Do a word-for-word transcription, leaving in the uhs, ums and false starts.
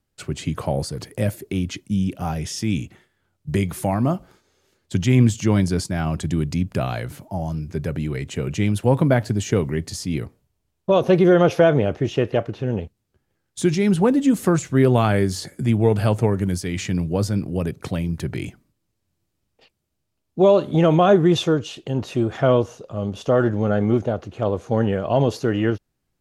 which he calls it, F H E I C, Big Pharma. So James joins us now to do a deep dive on the W H O. James, welcome back to the show. Great to see you. Well, thank you very much for having me. I appreciate the opportunity. So James, when did you first realize the World Health Organization wasn't what it claimed to be? Well, you know, my research into health um, started when I moved out to California almost thirty years ago.